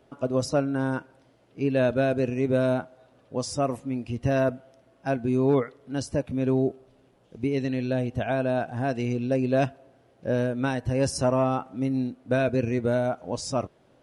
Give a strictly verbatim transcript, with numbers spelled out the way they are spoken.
قد وصلنا إلى باب الربا والصرف من كتاب البيوع. نستكمل بإذن الله تعالى هذه الليلة ما تيسر من باب الربا والصرف.